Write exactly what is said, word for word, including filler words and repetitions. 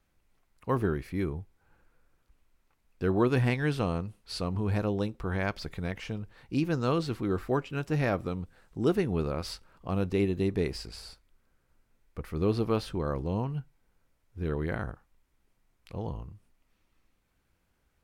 or very few. There were the hangers-on, some who had a link perhaps, a connection, even those, if we were fortunate to have them, living with us on a day-to-day basis. But for those of us who are alone, there we are, alone.